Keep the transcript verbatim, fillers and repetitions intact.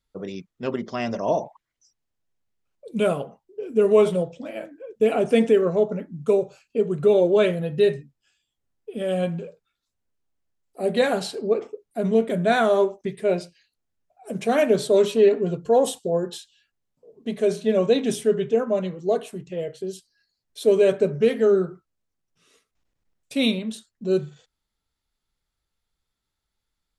Nobody, nobody planned at all. No, there was no plan. They, I think they were hoping it go, it would go away, and it didn't. And I guess what I'm looking now, because I'm trying to associate it with the pro sports, because, you know, they distribute their money with luxury taxes, so that the bigger teams, the